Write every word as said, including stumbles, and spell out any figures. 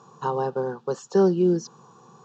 however, was still used